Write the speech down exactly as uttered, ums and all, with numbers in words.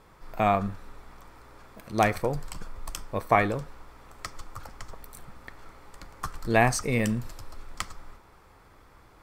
um, LIFO or FILO. Last in